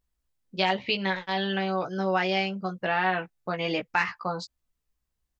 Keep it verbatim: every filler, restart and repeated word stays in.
ya al final no, no vaya a encontrar, ponele paz con